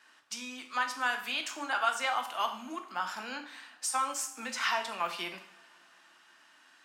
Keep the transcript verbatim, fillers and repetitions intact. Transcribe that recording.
die manchmal wehtun, aber sehr oft auch Mut machen. Songs mit Haltung auf jeden Fall.